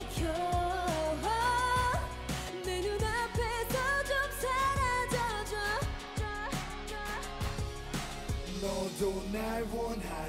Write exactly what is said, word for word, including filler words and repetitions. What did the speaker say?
내 눈앞에서 좀 사라져줘. 너도 날 원하